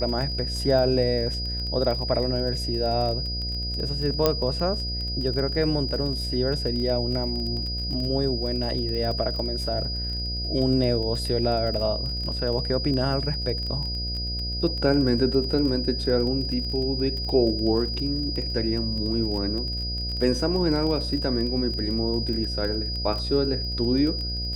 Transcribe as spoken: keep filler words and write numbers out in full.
programas especiales o trabajos para la universidad, ese tipo de cosas. Yo creo que montar un ciber sería una muy buena idea para comenzar un negocio, la verdad. No sé, ¿vos qué opinás al respecto? Totalmente, totalmente, che, algún tipo de coworking estaría muy bueno. Pensamos en algo así también con mi primo, de utilizar el espacio del estudio